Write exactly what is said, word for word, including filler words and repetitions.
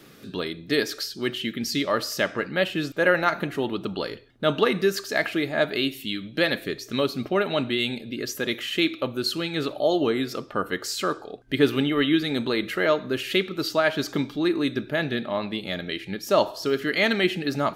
blade discs, which you can see are separate meshes that are not controlled with the blade. Now, blade discs actually have a few benefits, the most important one being the aesthetic shape of the swing is always a perfect circle, because when you are using a blade trail, the shape of the slash is completely dependent on the animation itself. So if your animation is not